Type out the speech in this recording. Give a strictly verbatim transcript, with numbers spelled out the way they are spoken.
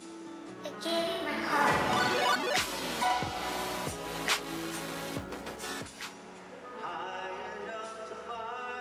It gave my heart.